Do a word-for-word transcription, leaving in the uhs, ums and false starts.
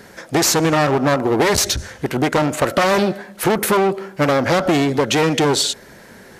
This seminar would not go waste. It will become fertile, fruitful, and I am happy that J N T U has